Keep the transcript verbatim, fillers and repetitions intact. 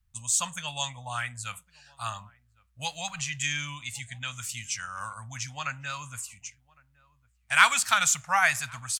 was something along the lines of, um, what, what would you do if you could know the future, or, or would you want to know the future? And I was kind of surprised at the response.